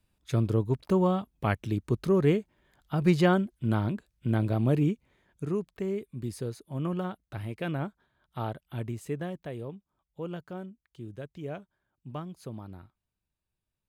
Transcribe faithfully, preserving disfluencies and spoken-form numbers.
ᱪᱚᱱᱫᱨᱚᱜᱩᱯᱛᱚᱣᱟᱜ ᱯᱟᱴᱞᱤᱯᱩᱛᱨᱚ ᱨᱮ ᱚᱵᱷᱤᱡᱟᱱ ᱱᱟᱝ ᱱᱟᱜᱟᱢᱟᱹᱨᱤ ᱨᱩᱯᱛᱮ ᱵᱤᱥᱟᱹᱥ ᱚᱱᱚᱞᱟᱜ ᱛᱟᱦᱮᱸ ᱠᱟᱱᱟ ᱟᱨ ᱟᱹᱰᱤ ᱥᱮᱫᱟᱭ ᱛᱟᱭᱚᱢ ᱚᱞ ᱟᱠᱟᱱ ᱠᱤᱸᱣᱫᱚᱸᱛᱤᱭᱟᱹ ᱵᱟᱝ ᱥᱚᱢᱟᱱᱟ ᱾